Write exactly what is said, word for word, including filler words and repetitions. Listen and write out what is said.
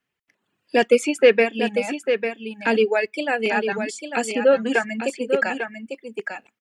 La tesis de Berliner, la tesis de Berliner al igual que la de Adams, ha sido duramente criticada.